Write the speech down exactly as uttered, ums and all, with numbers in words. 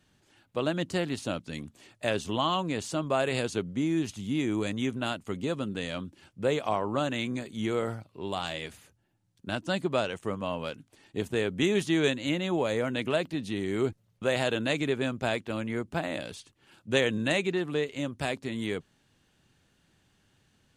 But let me tell you something. As long as somebody has abused you and you've not forgiven them, they are running your life. Now think about it for a moment. If they abused you in any way or neglected you, they had a negative impact on your past. They're negatively impacting you.